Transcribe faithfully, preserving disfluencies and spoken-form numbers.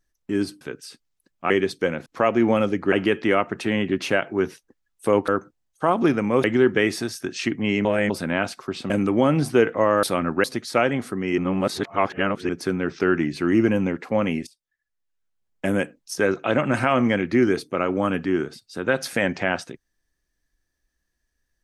is benefits. Greatest benefit. Probably one of the great. I get the opportunity to chat with folks are probably the most regular basis that shoot me emails and ask for some. And the ones that are on a rest exciting for me, and the ones that's in their thirties or even in their twenties, and that says, I don't know how I'm going to do this, but I want to do this. So that's fantastic.